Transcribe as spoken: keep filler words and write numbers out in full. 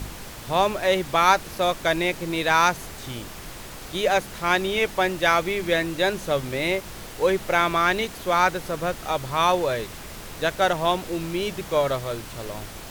हम एहि बातसँ कनेक निराश छी कि स्थानीय पंजाबी व्यंजनसभमे ओहि प्रामाणिक स्वाद सभक अभाव अछि जकर हम उम्मीद कऽ रहल छलहुँ।